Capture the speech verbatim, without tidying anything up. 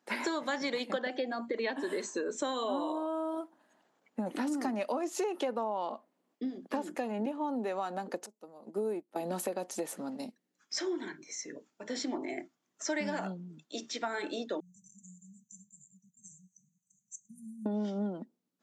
そうバジルいっこだけ乗ってるやつです。そうでも確かに美味しいけど、うん、確かに日本ではなんかちょっともう具いっぱい乗せがちですもんね。そうなんですよ。私もねそれが一番いいと思う。うんうん